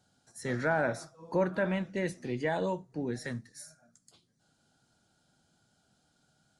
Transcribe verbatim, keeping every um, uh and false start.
Cerradas, cortamente estrellado-pubescentes.